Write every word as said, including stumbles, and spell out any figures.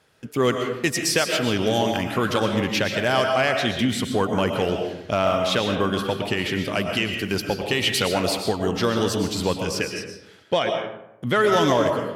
through it. It's exceptionally long. I encourage all of you to check it out. I actually do support Michael uh, Shellenberger's publications. I give to this publication because I want to support real journalism, which is what this is. But a very long article.